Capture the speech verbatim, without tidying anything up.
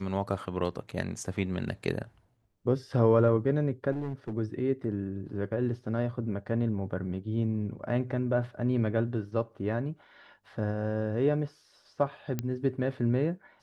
من واقع خبراتك، يعني نستفيد منك كده. بص، هو لو جينا نتكلم في جزئية الذكاء الاصطناعي ياخد مكان المبرمجين وأيا كان بقى في أي مجال بالظبط يعني، فهي مش صح بنسبة مية في المية.